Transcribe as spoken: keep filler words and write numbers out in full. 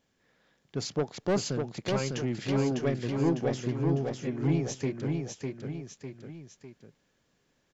The spokesperson, the spokesperson declined to reveal when the group was removed and reinstated. reinstated, reinstated, reinstated.